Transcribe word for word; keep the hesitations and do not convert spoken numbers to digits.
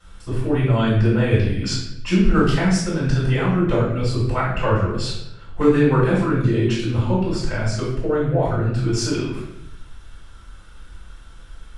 The forty-nine Danaides, Jupiter cast them into the outer darkness of black Tartarus, where they were ever engaged in the hopeless task of pouring water into its sieve.